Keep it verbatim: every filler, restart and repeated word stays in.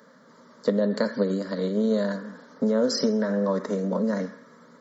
Cho nên các vị hãy nhớ siêng năng ngồi thiền mỗi ngày.